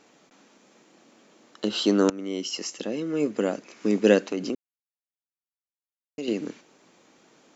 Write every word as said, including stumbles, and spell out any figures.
афина, у меня есть сестра и мой брат. Мой брат Вадим, Ирина.